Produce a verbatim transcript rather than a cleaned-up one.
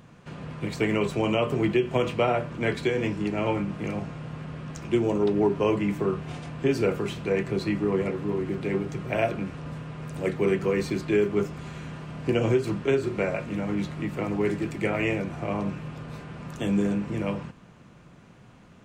Next thing you know, it's one nothing. We did punch back next inning, you know, and, you know, I do want to reward Bogey for his efforts today because he really had a really good day with the bat, and like what Iglesias did with, you know, his his bat. You know, he, he found a way to get the guy in. Um, and then, you know,